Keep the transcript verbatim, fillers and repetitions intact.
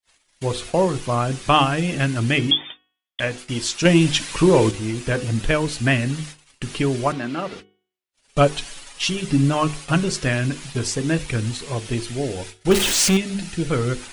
was horrified by and amazed at the strange cruelty that impels men to kill one another. But she did not understand the significance of this war, which seemed to her